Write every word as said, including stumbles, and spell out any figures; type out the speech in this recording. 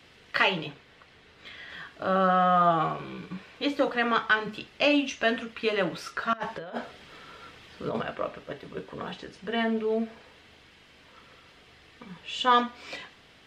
Caine. Este o cremă anti-age pentru piele uscată. Să dau mai aproape, poate voi cunoașteți brandul. Așa.